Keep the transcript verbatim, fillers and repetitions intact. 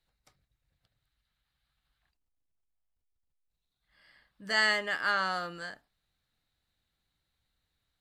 Then um